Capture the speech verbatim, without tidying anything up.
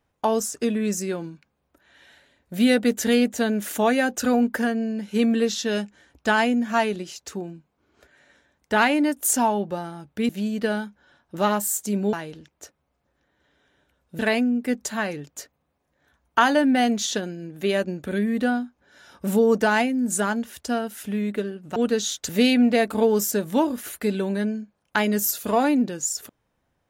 aus Elysium. Wir betreten feuertrunken, himmlische, dein Heiligtum. Deine Zauber wieder, was die Mond heilt. Streng geteilt. Alle Menschen werden Brüder, wo dein sanfter Flügel wodest, wem der große Wurf gelungen, eines Freundes.